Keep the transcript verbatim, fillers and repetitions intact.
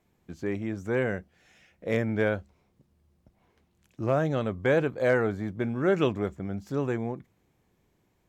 to say he is there. And uh, lying on a bed of arrows, he's been riddled with them, and still they won't